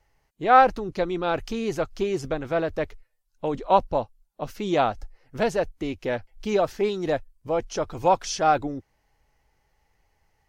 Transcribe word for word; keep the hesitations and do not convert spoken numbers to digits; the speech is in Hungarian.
Jártunk-e mi már kéz a kézben veletek, ahogy apa a fiát, vezették-e ki a fényre, vagy csak vakságunk?